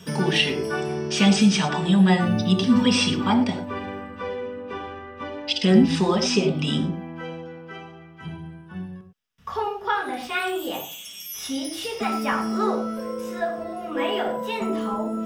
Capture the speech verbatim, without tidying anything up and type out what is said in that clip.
故事，相信小朋友们一定会喜欢的。神佛显灵。空旷的山野，崎岖的小路，似乎没有尽头。